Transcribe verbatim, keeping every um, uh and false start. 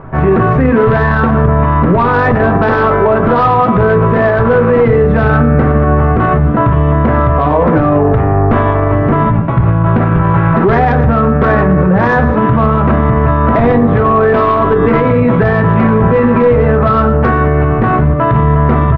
Just sit around, whine about what's on the television. Oh no. Grab some friends and have some fun. Enjoy all the days that you've been given.